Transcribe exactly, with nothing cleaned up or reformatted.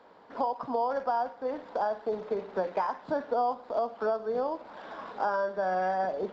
talk more about this. I think it's the gadget of, of Brazil, and uh, it's